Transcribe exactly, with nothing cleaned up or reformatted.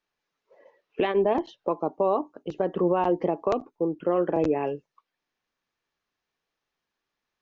Flandes, a poc a poc, es va trobar altre cop control reial.